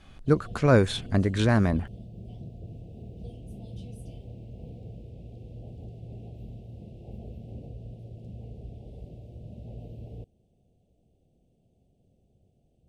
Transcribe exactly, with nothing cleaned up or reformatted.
Look close and examine.